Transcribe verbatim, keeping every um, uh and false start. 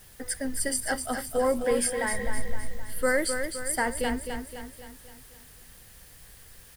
It consists of a four bass lines: first, second,